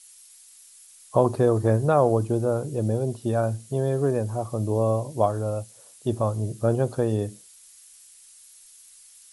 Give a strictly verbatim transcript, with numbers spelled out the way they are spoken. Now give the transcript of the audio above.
OK OK，那我觉得也没问题啊，因为瑞典它很多玩儿的地方，你完全可以